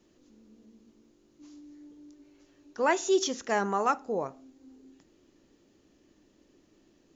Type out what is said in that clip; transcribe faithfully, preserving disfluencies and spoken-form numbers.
классическое молоко